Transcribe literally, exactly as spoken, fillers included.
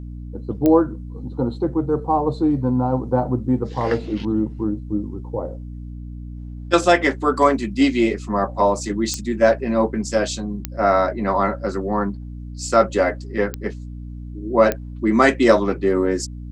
If the board is going to stick with their policy, then I, that would be the policy we, we, we require. Just like if we're going to deviate from our policy, we should do that in open session, uh, you know, on, as a warned subject. If, if what we might be able to do is